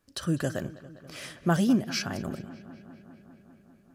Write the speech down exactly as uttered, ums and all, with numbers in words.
Trügerin. Marienerscheinungen.